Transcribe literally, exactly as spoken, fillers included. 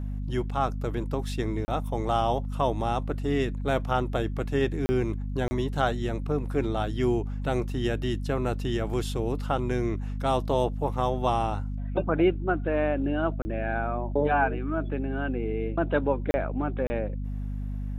อยู่ภาคตะวันตกเฉียงเหนือของลาวเข้ามาประเทศและผ่านไปประเทศอื่นยังมีท่าเอียงเพิ่มขึ้นหลายอยู่ดังที่อดีตเจ้าหน้าที่อาวุโสท่านหนึ่งกล่าวต่อพวกเฮาว่าผลิตมาแต่เนื้อพุ่นแล้วยานี่มาแต่เนื้อนี่มาแต่บ่อแก้วมาแต่